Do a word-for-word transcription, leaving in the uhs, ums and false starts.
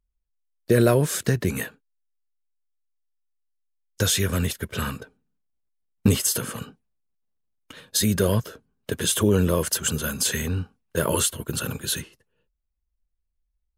Der Lauf der Dinge. Das hier war nicht geplant. Nichts davon. Sie dort, der Pistolenlauf zwischen seinen Zähnen, der Ausdruck in seinem Gesicht.